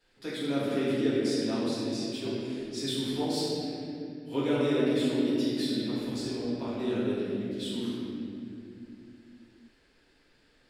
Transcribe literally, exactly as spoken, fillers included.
C'est pour ça que cela, vraie vie avec ses larmes, ses déceptions, ses souffrances. Regarder la question éthique, ce n'est pas forcément parler à l'individu qui souffre.